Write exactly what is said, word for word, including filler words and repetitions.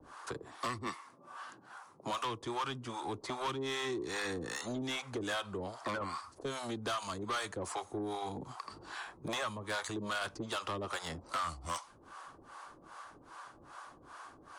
Mado ti wore ju ti wore ni gele ado fe mi dama ibai ka foko ni amaga klima ti janto la kanye ah